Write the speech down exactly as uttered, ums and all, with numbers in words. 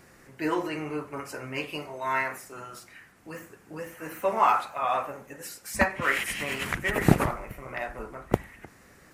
building movements and making alliances with with the thought of, and this separates me very strongly from the Mad movement,